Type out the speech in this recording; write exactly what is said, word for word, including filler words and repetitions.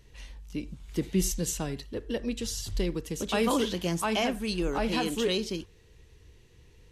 the the business side. Let, let me just stay with this. But you I've voted re- against I every have, European treaty.